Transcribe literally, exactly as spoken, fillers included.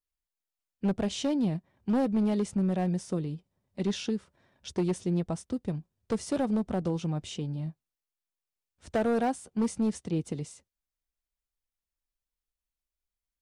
На прощание мы обменялись номерами с Олей, решив, что если не поступим, то все равно продолжим общение. Второй раз мы с ней встретились.